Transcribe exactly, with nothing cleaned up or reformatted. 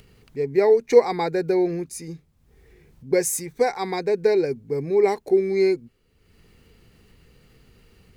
biabiawo tso amadedewo ŋuti. Gbe si ƒe amadede le gbemu la ko ŋue.